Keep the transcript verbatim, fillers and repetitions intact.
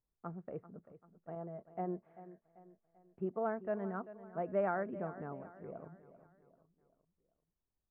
on the face of the planet, and people aren't going to know. Like, they already don't know what's real.